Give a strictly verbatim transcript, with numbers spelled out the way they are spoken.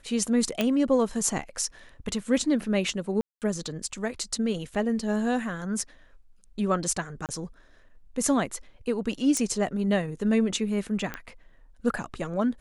She is the most amiable of her sex, but if written information of a woman's residence directed to me fell into her hands... You understand, Basil. Besides, it will be easy to let me know the moment you hear from Jack. Look up, young one.